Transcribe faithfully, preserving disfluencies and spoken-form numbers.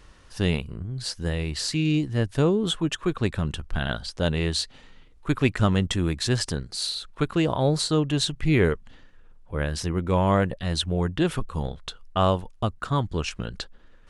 things, they see that those which quickly come to pass, that is, quickly come into existence, quickly also disappear, whereas they regard as more difficult of accomplishment